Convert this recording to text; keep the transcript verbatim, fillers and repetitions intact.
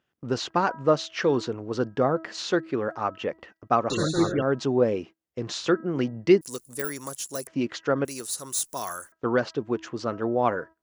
The spot thus chosen was a dark, circular object, about a hundred yards away, and certainly did look very much like the extremity of some spar, the rest of which was underwater.